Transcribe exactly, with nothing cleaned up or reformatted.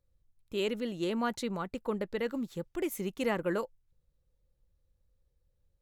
தேர்வில் ஏமாற்றி மாட்டிக்கொண்ட பிறகும் எப்படி சிரிக்கிறார்களோ!